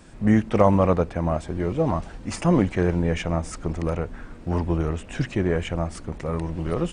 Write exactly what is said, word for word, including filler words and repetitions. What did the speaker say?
Büyük dramlara da temas ediyoruz ama İslam ülkelerinde yaşanan sıkıntıları vurguluyoruz. Türkiye'de yaşanan sıkıntıları vurguluyoruz.